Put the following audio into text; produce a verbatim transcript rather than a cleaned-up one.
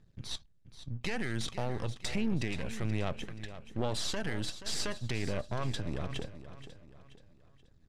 Getters all obtain data from the object, while setters set data onto the object.